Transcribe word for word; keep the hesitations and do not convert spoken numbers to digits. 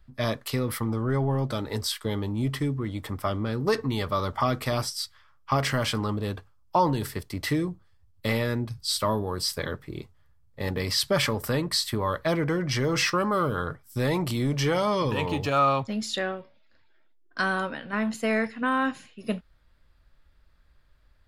at Caleb from the Real World on Instagram and YouTube, where you can find my litany of other podcasts, Hot Trash Unlimited, All New fifty-two, and Star Wars Therapy. And a special thanks to our editor, Joe Schrimmer. Thank you, Joe. Thank you, Joe. Thanks, Joe. Um, and I'm Sarah Knopf. You can